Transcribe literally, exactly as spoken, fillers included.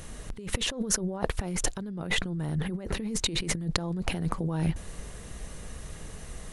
The official was a white-faced, unemotional man who went through his duties in a dull, mechanical way.